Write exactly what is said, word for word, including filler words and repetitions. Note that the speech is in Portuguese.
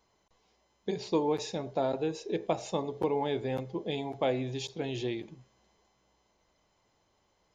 Pessoas sentadas e passando por um evento em um país estrangeiro.